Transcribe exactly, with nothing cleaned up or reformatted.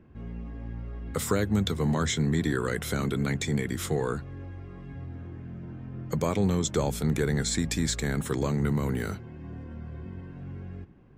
A fragment of a Martian meteorite found in nineteen eighty-four, a bottlenose dolphin getting a C T scan for lung pneumonia,